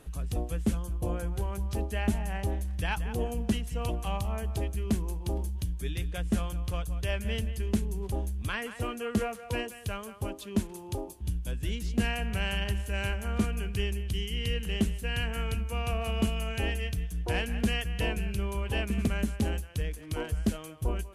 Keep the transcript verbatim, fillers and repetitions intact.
Cause if a sound boy want to die, that won't be so hard to do. We lick a sound, cut them in two. My sound the roughest sound for two. Cause each night my sound been killing sound boy, and let them know them must not take my sound for